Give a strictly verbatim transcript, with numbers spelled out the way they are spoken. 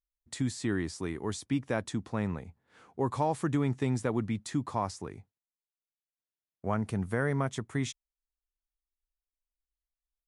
too seriously or speak that too plainly, or call for doing things that would be too costly. One can very much appreciate